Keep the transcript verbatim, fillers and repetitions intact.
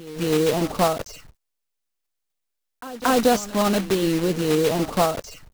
you, unquote. I just wanna be with you, unquote.